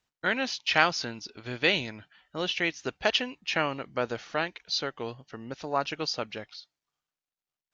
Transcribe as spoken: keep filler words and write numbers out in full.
Ernest Chausson's "Viviane" illustrates the penchant shown by the Franc circle for mythological subjects.